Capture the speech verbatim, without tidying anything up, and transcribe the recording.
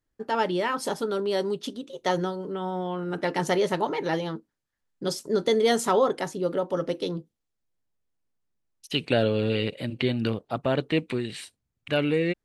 tanta variedad, o sea, son hormigas muy chiquititas, no, no, no te alcanzarías a comerlas, digamos. No, s- no tendrían sabor casi, yo creo, por lo pequeño. Sí, claro, eh, entiendo. Aparte, pues darle